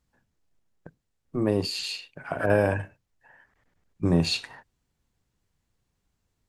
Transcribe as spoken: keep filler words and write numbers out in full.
ماشي آه ماشي.